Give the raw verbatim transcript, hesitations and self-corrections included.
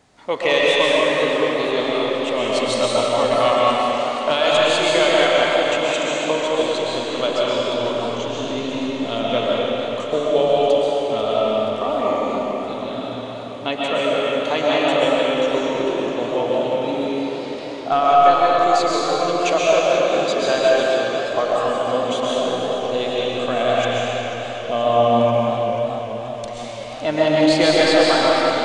Okay, I just want to quickly showing some stuff I'm working on. Uh, as you see here, I've got my G two posters that provide some more functionality. Uh, I've got the cobalt, uh, probably nitride, high nitride, cobalt. Uh, I've got a piece of aluminum chuck. This is actually part of the motorcycle. They crashed. Um, and then you see I've got some